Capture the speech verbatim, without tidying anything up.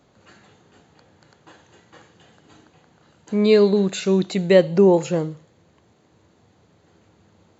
не лучше у тебя должен